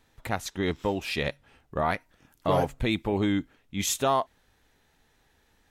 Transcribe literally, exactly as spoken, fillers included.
category of bullshit, right? right? Of people who you start